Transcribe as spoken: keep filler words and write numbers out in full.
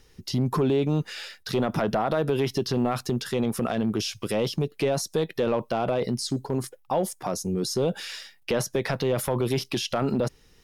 Teamkollegen. Trainer Pal Dardai berichtete nach dem Training von einem Gespräch mit Gersbeck, der laut Dardai in Zukunft aufpassen müsse. Gersbeck hatte ja vor Gericht gestanden, dass